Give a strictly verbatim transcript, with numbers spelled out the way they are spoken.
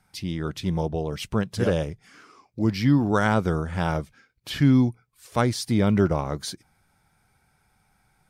T or T-Mobile or Sprint today, yep. would you rather have two feisty underdogs